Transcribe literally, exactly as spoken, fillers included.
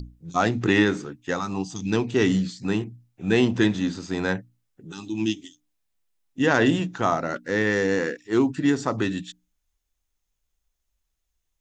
da empresa, que ela não sabe nem o que é isso, nem, nem entende isso, assim, né? Dando um migué. E aí, cara, é, eu queria saber de ti.